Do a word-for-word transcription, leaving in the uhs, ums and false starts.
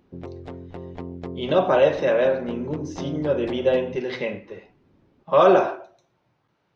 Y no parece haber ningún signo de vida inteligente. ¡Hola!